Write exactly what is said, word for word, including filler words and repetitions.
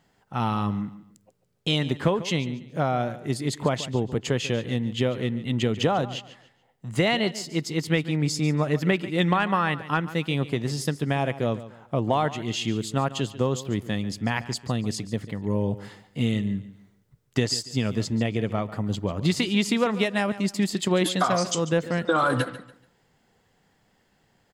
Um, and the coaching uh, is, is questionable, Patricia, in Joe, in, in Joe Judge. Then it's it's it's making me seem like it's making in my mind I'm thinking, okay, this is symptomatic of a larger issue. It's not just those three things. Mac is playing a significant role in this, you know, this negative outcome as well. Do you see you see what I'm getting at with these two situations? How it's a little different?